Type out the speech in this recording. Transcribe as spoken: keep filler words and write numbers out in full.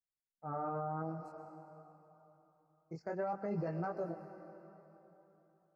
आ, इसका जवाब कहीं गन्ना तो नहीं?